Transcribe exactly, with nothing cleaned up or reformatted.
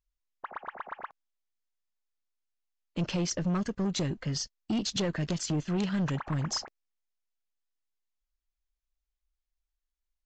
In case of multiple jokers, each joker gets you three hundred points.